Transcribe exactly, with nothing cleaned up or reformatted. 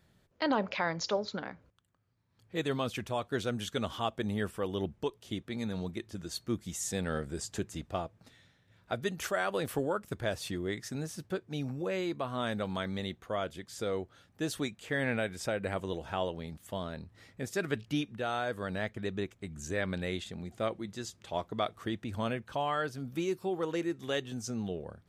And I'm Karen Stolzno. Hey there, Monster Talkers. I'm just going to hop in here for a little bookkeeping, and then we'll get to the spooky center of this Tootsie Pop. I've been traveling for work the past few weeks, and this has put me way behind on my mini projects. So this week, Karen and I decided to have a little Halloween fun. Instead of a deep dive or an academic examination, we thought we'd just talk about creepy haunted cars and vehicle-related legends and lore.